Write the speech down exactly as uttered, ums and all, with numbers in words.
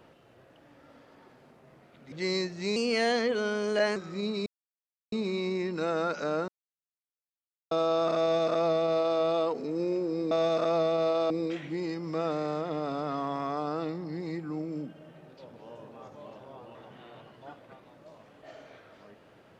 جزي الذين آمنوا بما عملوا